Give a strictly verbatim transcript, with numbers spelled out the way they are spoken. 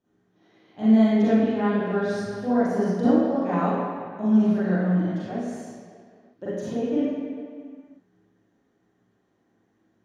And then jumping down to verse four, it says, "Don't look out only for your own interests, but take it